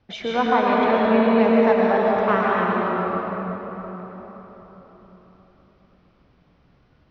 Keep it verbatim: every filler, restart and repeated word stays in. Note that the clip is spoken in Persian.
شروع هیجان روی استقبال تحریم